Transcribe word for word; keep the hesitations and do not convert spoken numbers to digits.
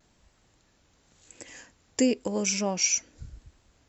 ты лжешь